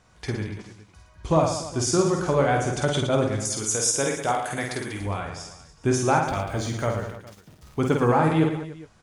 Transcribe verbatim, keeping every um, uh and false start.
Plus, the silver color adds a touch of elegance to its aesthetic. Connectivity-wise, this laptop has you covered with a variety of